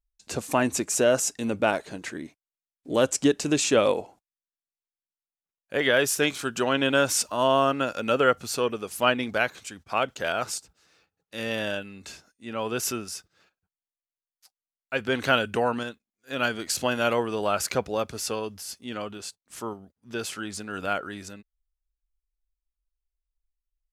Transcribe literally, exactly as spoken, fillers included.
to find success in the backcountry. Let's get to the show. Hey guys, thanks for joining us on another episode of the Finding Backcountry podcast. And, you know, this is, I've been kind of dormant, and I've explained that over the last couple episodes, you know, just for this reason or that reason.